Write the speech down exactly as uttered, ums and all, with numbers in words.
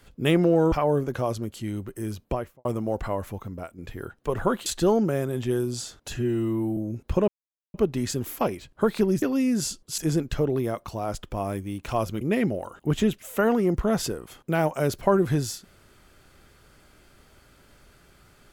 Namor, power of the Cosmic Cube, is by far the more powerful combatant here. But Hercules still manages to put up a decent fight. Hercules isn't totally outclassed by the Cosmic Namor, which is fairly impressive. Now, as part of his